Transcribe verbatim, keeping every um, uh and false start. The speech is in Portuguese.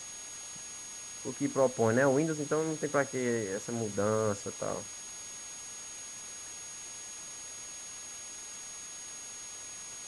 o que propõe, né? O Windows, então não tem pra que essa mudança e tal.